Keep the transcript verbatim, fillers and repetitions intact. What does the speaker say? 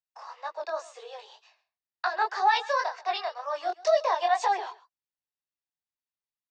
こんなことをするより、あのかわいそうな二人の呪いを解いてあげましょうよ。